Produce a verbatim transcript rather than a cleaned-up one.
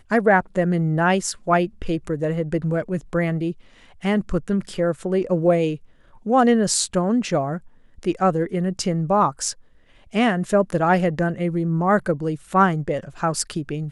I wrapped them in nice white paper that had been wet with brandy and put them carefully away, one in a stone jar, the other in a tin box, and felt that I had done a remarkably fine bit of housekeeping.